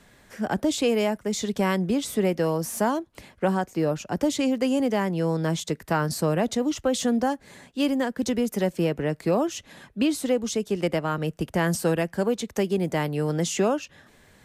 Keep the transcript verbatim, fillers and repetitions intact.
Ataşehir'e yaklaşırken bir sürede olsa rahatlıyor. Ataşehir'de yeniden yoğunlaştıktan sonra Çavuşbaşı'nda yerini akıcı bir trafiğe bırakıyor. Bir süre bu şekilde devam ettikten sonra Kavacık'ta yeniden yoğunlaşıyor.